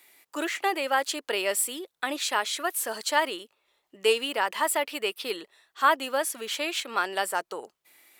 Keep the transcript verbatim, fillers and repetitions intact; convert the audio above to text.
कृष्णदेवाची प्रेयसी आणि शाश्वत सहचारी देवी राधासाठी देखील हा दिवस विशेष मानला जातो.